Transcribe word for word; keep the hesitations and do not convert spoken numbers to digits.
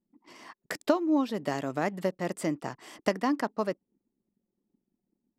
Kto môže darovať dve percentá? Tak Danka, povedz